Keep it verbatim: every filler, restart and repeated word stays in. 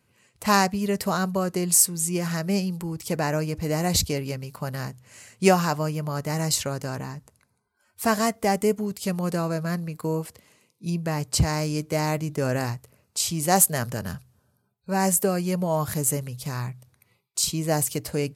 تعبیر توأم با دلسوزی همه این بود که برای پدرش گریه می کند یا هوای مادرش را دارد. فقط دده بود که مداوما می گفت این بچه یه دردی دارد، چیز است نمیدانم، و از دایه مؤاخذه می کرد. چیز است که توی